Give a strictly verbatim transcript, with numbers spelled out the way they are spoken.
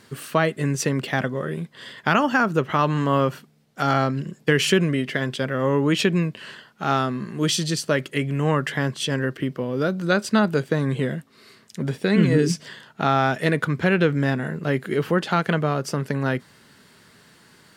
fight in the same category. I don't have the problem of um, there shouldn't be transgender, or we shouldn't, um, we should just like ignore transgender people. That that's not the thing here. The thing mm-hmm. is, uh, in a competitive manner, like if we're talking about something like